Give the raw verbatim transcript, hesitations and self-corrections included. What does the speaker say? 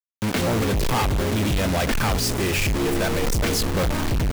over the top E D M like house-ish, if that makes sense. But